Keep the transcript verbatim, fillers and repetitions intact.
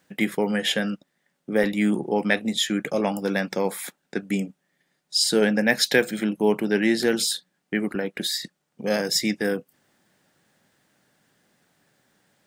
deformation value or magnitude along the length of the beam. So in the next step we will go to the results. We would like to see, uh, see the